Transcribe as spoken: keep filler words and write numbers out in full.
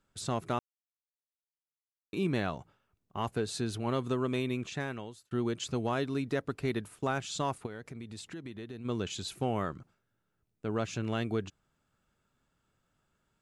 Microsoft email. Office is one of the remaining channels through which the widely deprecated Flash software can be distributed in malicious form. The Russian language